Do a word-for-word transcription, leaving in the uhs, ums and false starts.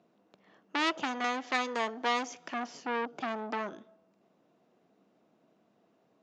Where can I find the best Katsu Tendon?